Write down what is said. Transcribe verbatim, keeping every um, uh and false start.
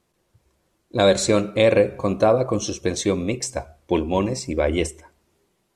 La versión R contaba con suspensión mixta, pulmones y ballesta.